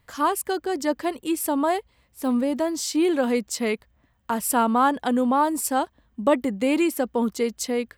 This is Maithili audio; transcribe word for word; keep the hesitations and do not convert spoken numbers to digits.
खास कऽ कऽ जखन ई समय संवेदनशील रहैत छैक आ सामान अनुमानसँ बड्ड देरीसँ पहुँचैत छैक।